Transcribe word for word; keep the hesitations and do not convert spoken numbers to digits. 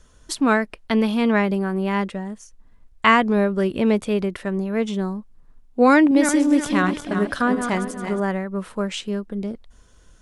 postmark and the handwriting on the address, admirably imitated from the original, warned Missus Lecount of the contents of the letter before she opened it.